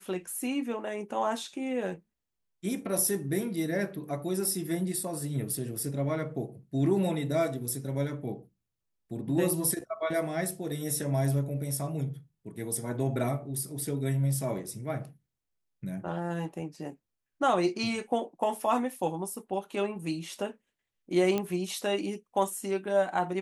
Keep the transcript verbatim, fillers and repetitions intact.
flexível, né? Então acho que E para ser bem direto, a coisa se vende sozinha, ou seja, você trabalha pouco. Por uma unidade, você trabalha pouco. Por duas, entendi. você trabalha mais, porém esse a mais vai compensar muito, porque você vai dobrar o, o seu ganho mensal e assim vai, né? Ah, entendi. Não, e, e con- conforme for, vamos supor que eu invista e aí invista e consiga abrir